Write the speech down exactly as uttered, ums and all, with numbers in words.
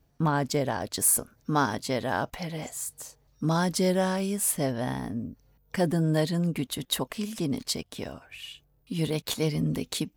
Maceracısın, macera perest, macerayı seven, kadınların gücü çok ilgini çekiyor. Yüreklerindeki